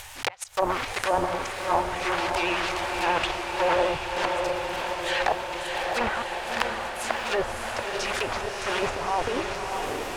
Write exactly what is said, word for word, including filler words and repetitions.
Yes, from from from indeed that way. We have this defeat to police Harvey.